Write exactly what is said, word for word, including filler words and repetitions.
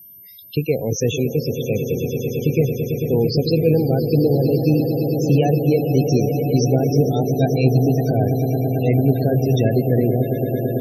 ठीक है, और सेशन को सब्सक्राइब करें। ठीक है, तो सबसे पहले हम बात करने वाले कि सीआरपीएफ देखिए इस बार जो आपका एडमिट कार्ड एडमिट कार्ड जो जारी करेगा